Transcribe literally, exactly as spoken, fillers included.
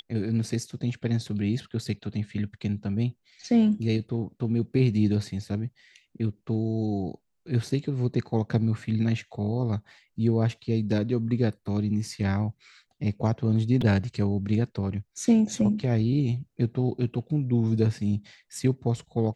Eu, eu não sei se tu tem experiência sobre isso, porque eu sei que tu tem filho pequeno também. Sim. E aí eu tô, tô meio perdido, assim, sabe? Eu tô. Eu sei que eu vou ter que colocar meu filho na escola, e eu acho que a idade obrigatória inicial é quatro anos de idade, que é o obrigatório. Sim, Só sim. que aí eu tô, eu tô com dúvida, assim, se eu posso colocar